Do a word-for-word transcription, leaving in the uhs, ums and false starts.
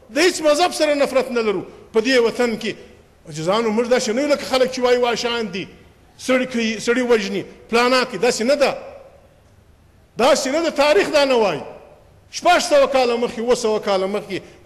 د هیڅ مذهب سره نفرت نه لرو په دې وطن کې عزیزانو موږ داسې نه یو لکه خلک چې وایي واشان دي سړي کوي سړي وژني پلانا کوي داسې نه ده داسې نه ده تاریخ دا نه وایي شپږ سوه کاله مخکې اووه سوه کاله مخکې